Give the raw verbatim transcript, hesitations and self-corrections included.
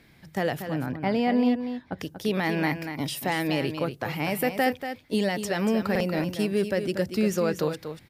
a telefonon elérni, akik kimennek és felmérik ott a helyzetet, illetve munkaidőn kívül pedig a tűzoltó